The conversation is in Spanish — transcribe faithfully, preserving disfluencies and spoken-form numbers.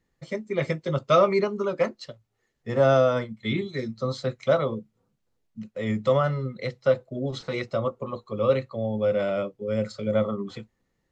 gente y la gente no estaba mirando la cancha. Era increíble. Entonces, claro, eh, toman esta excusa y este amor por los colores como para poder sacar a relucir.